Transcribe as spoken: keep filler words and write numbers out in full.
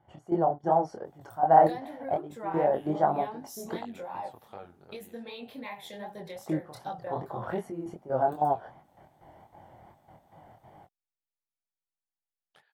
tu sais, l'ambiance du travail, elle était euh, légèrement toxique. Et pour, pour décompresser, c'était vraiment...